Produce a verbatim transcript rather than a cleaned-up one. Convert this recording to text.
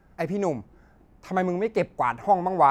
ไอพี่หนุ่มทำไมมึงไม่เก็บกวาดห้องบ้างวะ